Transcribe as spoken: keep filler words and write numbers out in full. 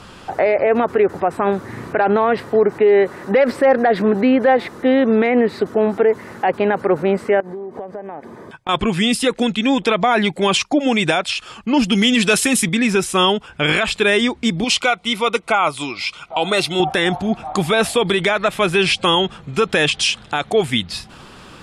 É, é uma preocupação para nós, porque deve ser das medidas que menos se cumpre aqui na província do Kwanza Norte. A província continua o trabalho com as comunidades nos domínios da sensibilização, rastreio e busca ativa de casos, ao mesmo tempo que vê-se obrigada a fazer gestão de testes à Covid.